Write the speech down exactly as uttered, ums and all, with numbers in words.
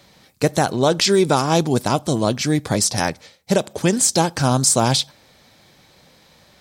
Get that luxury vibe without the luxury price tag. Hit up quince.com slash